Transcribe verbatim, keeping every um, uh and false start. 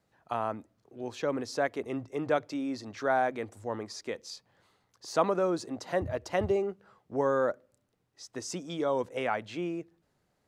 Um, we'll show them in a second, in, inductees and drag and performing skits. Some of those intent, attending were the C E O of A I G,